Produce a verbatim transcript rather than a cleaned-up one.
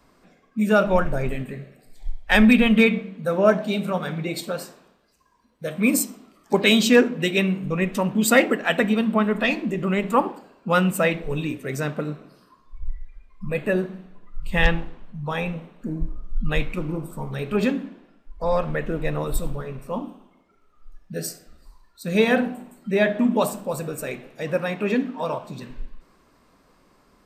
These are called didentate. Ambidentate, the word came from ambidextrous. That means potential, they can donate from two sides, but at a given point of time, they donate from one side only. For example, metal can bind to nitro group from nitrogen, or metal can also bind from this. So here there are two poss possible sides, either nitrogen or oxygen.